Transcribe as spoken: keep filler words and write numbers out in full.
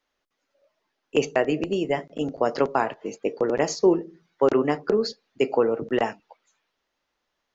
Está dividida en cuatro partes de color azul por una cruz de color blanco.